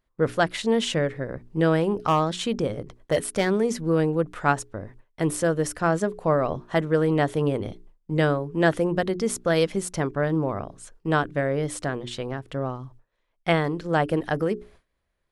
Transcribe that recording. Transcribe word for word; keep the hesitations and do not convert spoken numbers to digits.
Reflection assured her, knowing all she did, that Stanley's wooing would prosper, and so this cause of quarrel had really nothing in it. No, nothing but a display of his temper and morals, not very astonishing after all. And, like an ugly